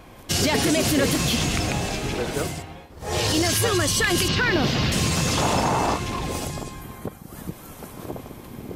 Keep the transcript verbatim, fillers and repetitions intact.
弱滅の時 Inazuma shines eternal!